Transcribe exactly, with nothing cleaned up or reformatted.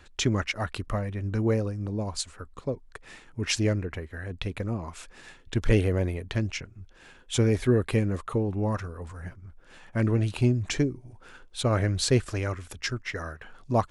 too much occupied in bewailing the loss of her cloak, which the undertaker had taken off, to pay him any attention, so they threw a can of cold water over him, and when he came to, saw him safely out of the churchyard, locked